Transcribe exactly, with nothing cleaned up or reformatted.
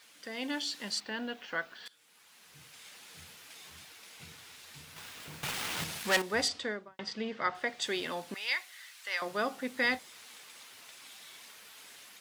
Containers en standard trucks. When West turbines leave our factory in Alkmaar, they are well prepared